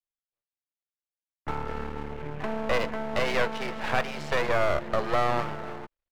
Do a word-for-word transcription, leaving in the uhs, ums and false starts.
Hey, hey, yo, Keith, how do you say uh, alone